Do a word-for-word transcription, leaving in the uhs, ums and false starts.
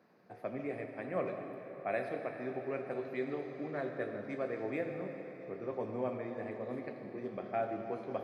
las familias españolas. Para eso el Partido Popular está construyendo una alternativa de gobierno, sobre todo con nuevas medidas económicas que incluyen bajadas de impuestos,